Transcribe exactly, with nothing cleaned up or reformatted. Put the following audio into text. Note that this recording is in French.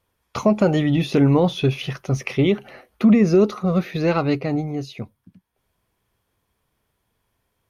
Trente individus seulement se firent inscrire, tous les autres refusèrent avec indignation.